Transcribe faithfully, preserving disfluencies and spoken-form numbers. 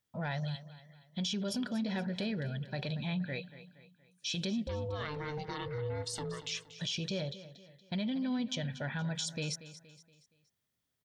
Riley, and she wasn't going to have her day ruined by getting angry. She didn't know why Riley got on her nerves so much, but she did, and it annoyed Jennifer how much space